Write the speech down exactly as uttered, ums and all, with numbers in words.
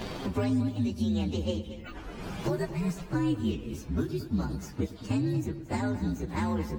brain imaging and behavior. For the past five years, Buddhist monks with tens of thousands of hours of